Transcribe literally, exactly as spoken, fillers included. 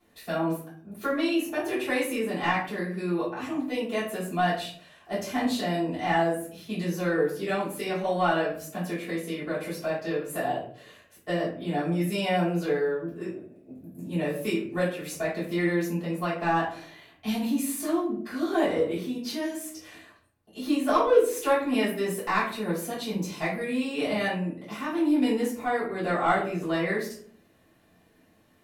films. For me, Spencer Tracy is an actor who I don't think gets as much attention as he deserves. You don't see a whole lot of Spencer Tracy retrospectives at, at you know, museums or, you know, the retrospective theaters and things like that. And he's so good. He just, he's always struck me as this actor of such integrity, and having him in this part where there are these layers